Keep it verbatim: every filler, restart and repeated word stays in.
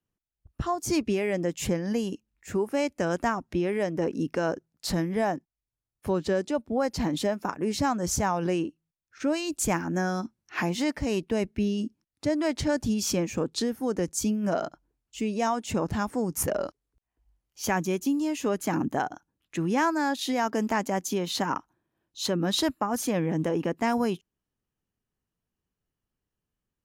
抛弃别人的权利，除非得到别人的一个承认，否则就不会产生法律上的效力。所以甲呢，还是可以对 B 针对车体险所支付的金额去要求他负责。小杰今天所讲的主要呢是要跟大家介绍什么是保险人的一个单位。